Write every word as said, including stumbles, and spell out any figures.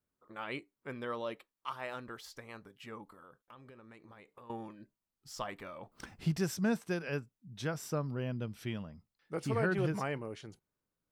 Knight, and they're like, I understand the Joker. I'm going to make my own Psycho. He dismissed it as just some random feeling. That's he what I do with his... my emotions.